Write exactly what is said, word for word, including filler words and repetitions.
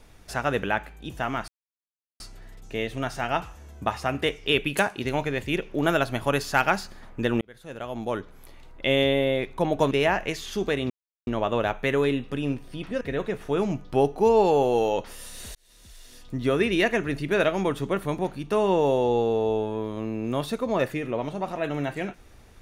saga de Black Izamas, que es una saga bastante épica y tengo que decir, una de las mejores sagas del universo de Dragon Ball. Eh, como con idea es súper innovadora, pero el principio creo que fue un poco... Yo diría que el principio de Dragon Ball Super fue un poquito... No sé cómo decirlo. Vamos a bajar la iluminación.